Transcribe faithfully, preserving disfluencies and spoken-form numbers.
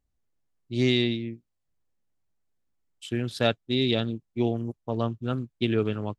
Ye- Suyun sertliği yani yoğunluk falan filan geliyor benim